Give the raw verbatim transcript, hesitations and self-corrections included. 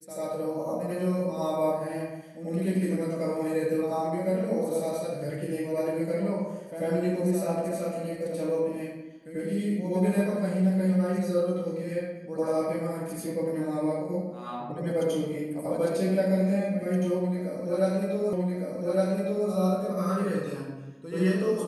साथ रहो। अब मेरे जो माँ बाप हैं उनकी खिदमत करो, मेरे दो काम भी कर लो और साथ साथ घर की देखभाल भी कर लो, फैमिली को भी साथ के साथ लेकर चलो अपने, क्योंकि वो भी देखो कहीं ना कहीं हमारी जरूरत होती है बुढ़ापे में किसी को अपने माँ बाप को अपने बच्चों की। अब बच्चे क्या करते हैं भाई, जॉब उधर आदमी तो उधर आदमी तो ज्यादातर बाहर ही रहते हैं, तो ये तो